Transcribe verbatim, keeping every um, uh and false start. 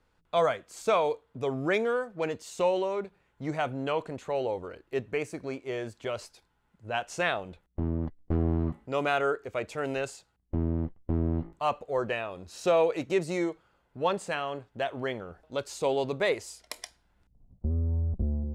All right, so the ringer, when it's soloed, you have no control over it. It basically is just that sound. No matter if I turn this up or down. So it gives you one sound, that ringer. Let's solo the bass.